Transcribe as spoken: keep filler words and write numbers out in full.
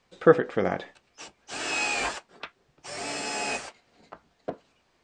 perfect for that.